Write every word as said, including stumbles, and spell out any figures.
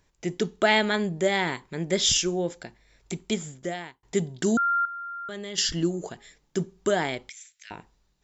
Ты тупая манда, мандашовка. Ты пизда. Ты дура, шлюха. Тупая пизда.